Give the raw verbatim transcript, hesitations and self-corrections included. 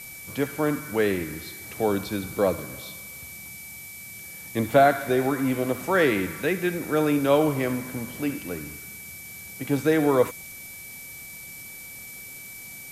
different ways towards his brothers. In fact, they were even afraid. They didn't really know him completely because they were afraid